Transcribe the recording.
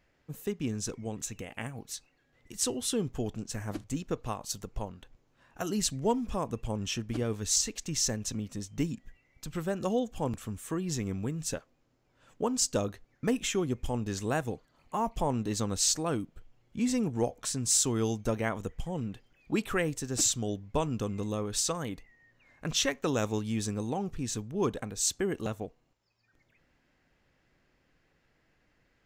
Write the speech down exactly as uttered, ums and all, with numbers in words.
amphibians that want to get out. It's also important to have deeper parts of the pond. At least one part of the pond should be over sixty centimeters deep to prevent the whole pond from freezing in winter. Once dug, make sure your pond is level. Our pond is on a slope. Using rocks and soil dug out of the pond, we created a small bund on the lower side, and check the level using a long piece of wood and a spirit level.